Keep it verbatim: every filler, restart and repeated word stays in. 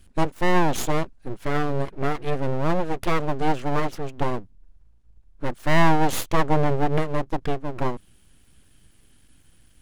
Then Pharaoh sent and found that not even one of the ten of the Israelites was dead. But Pharaoh was stubborn and would not let the people go.